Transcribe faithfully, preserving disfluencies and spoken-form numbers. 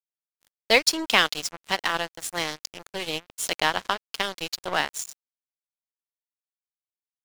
Thirteen counties were cut out of this land, including Sagadahoc County to the west.